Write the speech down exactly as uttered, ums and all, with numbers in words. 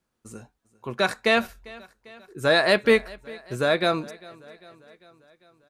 זה כל כך כיף, זה היה אפיק, זה היה גם